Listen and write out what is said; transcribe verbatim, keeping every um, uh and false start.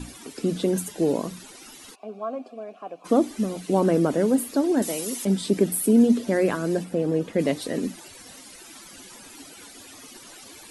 teaching school. I wanted to learn how to cook while my mother was still living, and she could see me carry on the family tradition.